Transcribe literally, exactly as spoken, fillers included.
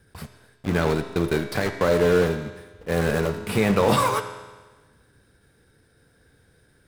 you know, with a, with a typewriter and, and, and a candle.